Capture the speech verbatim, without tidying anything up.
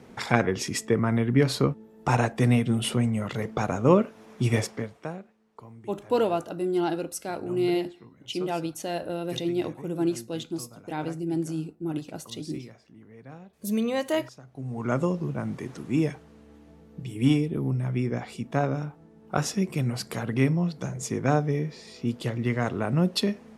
relajar el sistema nervioso para tener un sueño reparador y despertar. Podporovat, aby měla Evropská unie čím dál více veřejně obchodovaných společností právě z dimenzí malých a středních. Zmiňujete acumulado durante tu día. Vivir una vida agitada hace que nos carguemos de ansiedades y que al llegar la noche